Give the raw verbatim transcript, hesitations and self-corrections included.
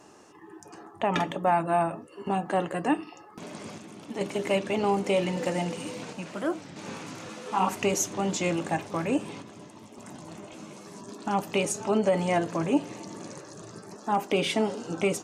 టమాటా బాగా మగ్గాలి కదా. దగ్గరికి అయిపోయి నూనె తేలింది కదండి. ఇప్పుడు హాఫ్ టీ స్పూన్ జీలకర్ర పొడి, హాఫ్ టీ స్పూన్ ధనియాల పొడి, హాఫ్ టీ టీ